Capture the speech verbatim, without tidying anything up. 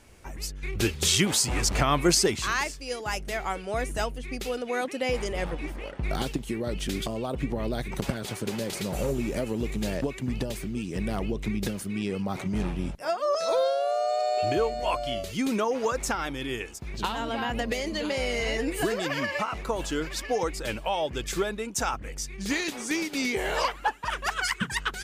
The juiciest conversations. I feel like there are more selfish people in the world today than ever before. I think you're right, Juice. A lot of people are lacking compassion for the next and are only ever looking at what can be done for me and not what can be done for me and my community. Oh. Milwaukee, you know what time it is. All about the Benjamins. Bringing you pop culture, sports, and all the trending topics.